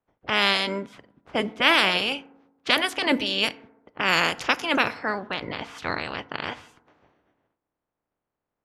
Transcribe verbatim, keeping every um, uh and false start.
And today, Jen is going to be uh, talking about her witness story with us.